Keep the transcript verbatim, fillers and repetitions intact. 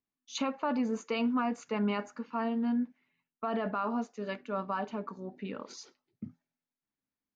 Schöpfer dieses Denkmals der Märzgefallenen war der Bauhaus-Direktor Walter Gropius.